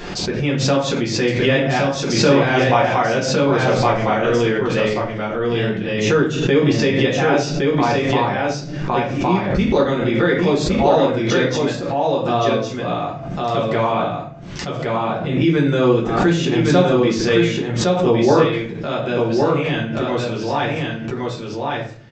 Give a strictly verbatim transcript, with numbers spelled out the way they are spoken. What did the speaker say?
So he himself shall be saved. But yet, himself shall be so saved as by fire. That's so as I was talking about earlier today. Talking about earlier today. Church, they will be saved yet as they will be saved yet as by fire. People are going to be very close to all of the judgment, to all of the judgment of God. Of God, and even though the Christian uh, himself will be saved, himself will be saved. Uh, the work hand through most of his life, through most of his life.